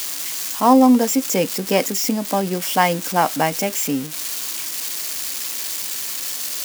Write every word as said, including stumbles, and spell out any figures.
How long does it take to get to Singapore Youth Flying Club by taxi?